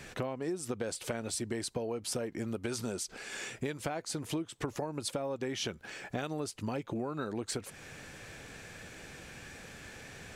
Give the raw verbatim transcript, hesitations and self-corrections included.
com is the best fantasy baseball website in the business. In Facts and Flukes Performance Validation, analyst Mike Werner looks at